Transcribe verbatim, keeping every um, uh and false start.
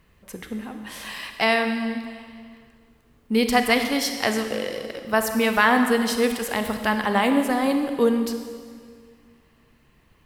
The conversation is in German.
zu tun haben. Ähm, nee, tatsächlich, also was mir wahnsinnig hilft, ist einfach dann alleine sein und